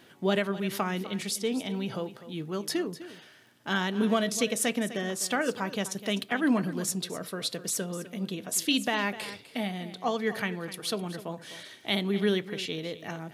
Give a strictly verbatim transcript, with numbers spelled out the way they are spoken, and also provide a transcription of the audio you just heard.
whatever we find interesting, and we hope you will too. Uh, and we wanted to take a second at the start of the podcast to thank everyone who listened to our first episode and gave us feedback, and all of your kind words were so wonderful, and we really appreciate it. Uh,